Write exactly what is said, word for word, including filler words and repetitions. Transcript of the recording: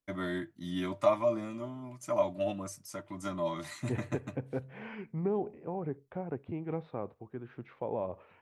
Weber, e eu tava lendo, sei lá, algum romance do século dezenove. Não, olha, cara, que engraçado, porque deixa eu te falar.